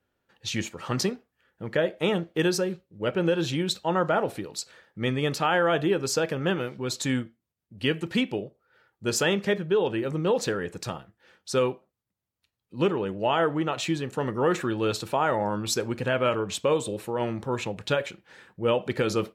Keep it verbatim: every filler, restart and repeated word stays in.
It's used for hunting, okay? And it is a weapon that is used on our battlefields. I mean, the entire idea of the Second Amendment was to give the people the same capability of the military at the time. So, literally, why are we not choosing from a grocery list of firearms that we could have at our disposal for our own personal protection? Well, because of